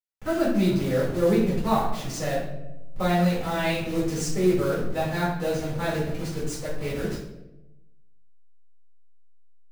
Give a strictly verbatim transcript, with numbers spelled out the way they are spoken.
"Come with me, dear, where we can talk," she said, finally eyeing with disfavor the half-dozen highly interested spectators.